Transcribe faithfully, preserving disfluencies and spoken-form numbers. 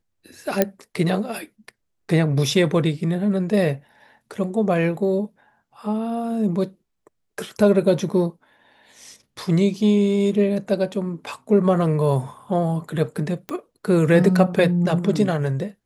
아, 그냥, 아, 그냥 무시해버리기는 하는데, 그런 거 말고, 아, 뭐, 그렇다 그래가지고, 분위기를 갖다가 좀 바꿀 만한 거, 어, 그래. 근데, 그 레드카펫 나쁘진 음, 않은데?